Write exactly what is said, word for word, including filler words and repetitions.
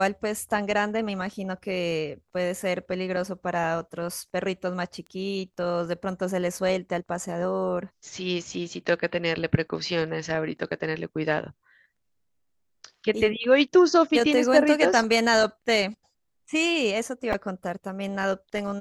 igual pues tan grande, me imagino que puede ser peligroso para otros perritos más chiquitos, de pronto se le suelte al paseador. Sí, sí, sí, toca tenerle precauciones, Sabri, toca tenerle cuidado. ¿Qué te Y digo? ¿Y tú, Sofi, yo te tienes cuento que perritos? también adopté. Sí, eso te iba a contar. También adopté un,